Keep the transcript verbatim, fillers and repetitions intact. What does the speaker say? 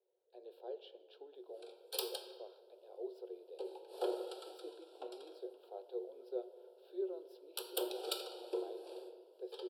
Eine falsche Entschuldigung ist einfach eine Ausrede. Diese Bitte Jesu im Vaterunser, führe uns nicht in das Vermeiden, dass wir